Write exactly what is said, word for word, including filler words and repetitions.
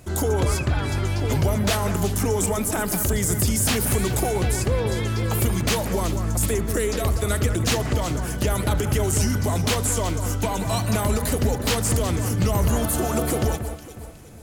Cause one round of applause, one time for Fraser T. Smith on the chords. I think we got one. I stay prayed up, then I get the job done. Yeah, I'm Abigail's youth, but I'm God's son. But I'm up now, look at what God's done. Nah, real talk, look at what